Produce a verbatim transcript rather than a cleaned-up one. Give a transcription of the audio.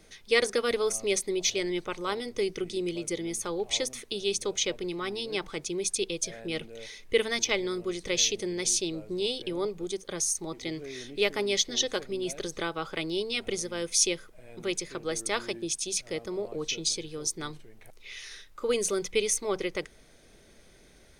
Я разговаривал с местными членами парламента и другими лидерами сообществ, и есть общее понимание необходимости этих мер. Первоначально он будет рассчитан на семь дней, и он будет рассмотрен. Я, конечно же, как министр здравоохранения, призываю всех в этих областях отнестись к этому очень серьезно. Квинсленд пересмотрит